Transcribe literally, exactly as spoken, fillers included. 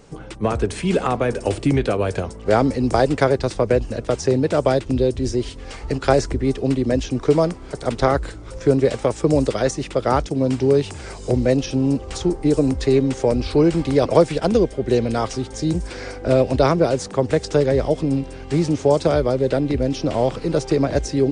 wartet viel Arbeit auf die Mitarbeiter. Wir haben in beiden Caritas-Verbänden etwa zehn Mitarbeitende, die sich im Kreisgebiet um die Menschen kümmern. Am Tag führen wir etwa fünfunddreißig Beratungen durch, um Menschen zu ihren Themen von Schulden, die ja häufig andere Probleme nach sich ziehen. Und da haben wir als Komplexträger ja auch einen riesen Vorteil, weil wir dann die Menschen auch in das Thema Erziehung,